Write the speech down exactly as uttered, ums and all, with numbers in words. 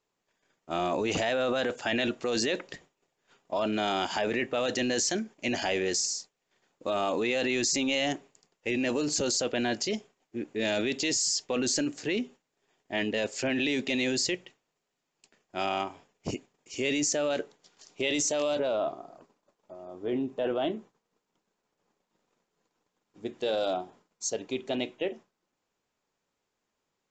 uh, we have our final project on uh, hybrid power generation in highways. Uh, we are using a renewable source of energy uh, which is pollution free and uh, friendly. You can use it. Uh, he, here is our here is our uh, uh, wind turbine with the uh, circuit connected.